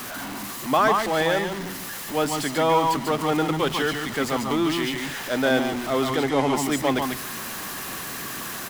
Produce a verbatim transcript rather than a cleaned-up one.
My plan was to go to Brooklyn and the Butcher because I'm bougie, and then I was going to go home and sleep on the